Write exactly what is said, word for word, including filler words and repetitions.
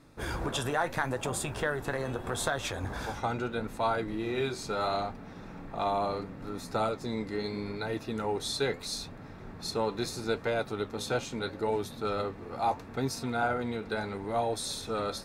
which is the icon that you'll see carried today in the procession. one hundred five years, uh, uh, starting in eighteen oh six. So this is a part of the procession that goes to, up Princeton Avenue, then Wells uh,